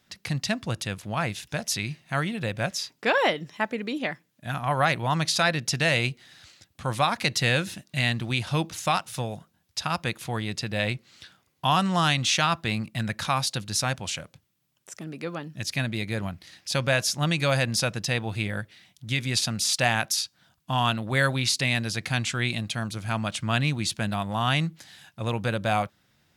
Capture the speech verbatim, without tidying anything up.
contemplative wife, Betsy. How are you today, Bets? Good. Happy to be here. All right. Well, I'm excited today. Provocative and we hope thoughtful topic for you today, online shopping and the cost of discipleship. It's going to be a good one. It's going to be a good one. So, Bets, let me go ahead and set the table here, give you some stats on where we stand as a country in terms of how much money we spend online, a little bit about